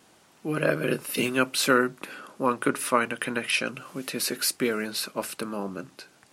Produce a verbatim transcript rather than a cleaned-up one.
Whatever the thing observed, one could find a connection with his experience of the moment.